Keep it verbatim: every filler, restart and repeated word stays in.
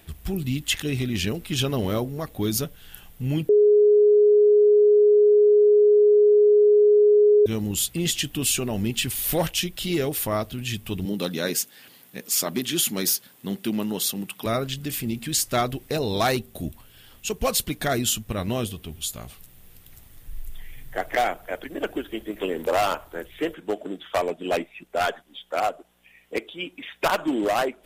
política e religião, que já não é alguma coisa muito, digamos, institucionalmente forte, que é o fato de todo mundo, aliás, é, saber disso, mas não ter uma noção muito clara de definir que o Estado é laico. O senhor pode explicar isso para nós, doutor Gustavo? Cacá, a primeira coisa que a gente tem que lembrar, é sempre bom quando a gente fala de laicidade do Estado, é que Estado laico